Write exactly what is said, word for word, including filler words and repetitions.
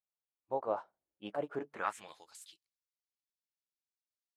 僕は怒り狂ってるアスモの方が好き。